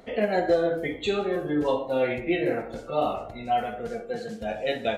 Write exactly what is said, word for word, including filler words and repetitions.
Another pictorial view of the interior of the car in order to represent the airbag